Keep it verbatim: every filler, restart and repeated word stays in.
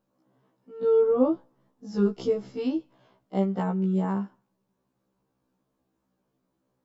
Nurul, Zulkifli and Damia.